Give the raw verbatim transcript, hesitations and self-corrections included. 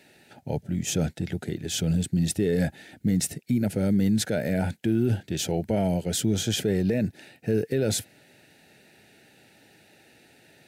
oplyser det lokale sundhedsministerie. Mindst enogfyrre mennesker er døde. Det sårbare og ressourcesvage land havde ellers